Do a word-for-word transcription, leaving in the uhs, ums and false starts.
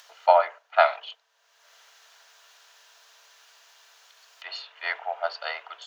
for five pounds. This vehicle has a good